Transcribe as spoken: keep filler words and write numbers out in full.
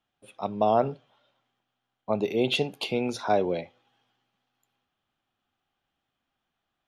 Amman on the ancient King's Highway.